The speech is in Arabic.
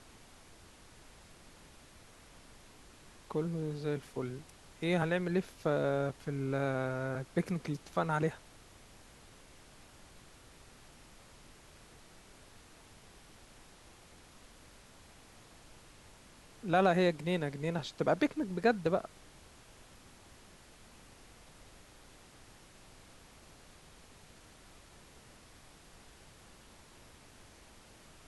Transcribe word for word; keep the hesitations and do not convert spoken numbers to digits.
كله زي الفل. ايه هنعمل ايه في في ال- البيكنيك اللي اتفقنا عليها؟ لا لا، هي جنينة جنينة عشان تبقى بيكنيك بجد بقى.